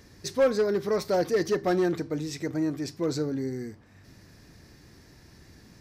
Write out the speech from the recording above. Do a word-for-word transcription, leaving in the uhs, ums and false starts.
Использовали просто эти оппоненты, политические оппоненты использовали